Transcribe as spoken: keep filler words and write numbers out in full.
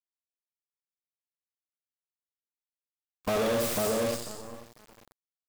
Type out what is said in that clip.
خلاص خلاص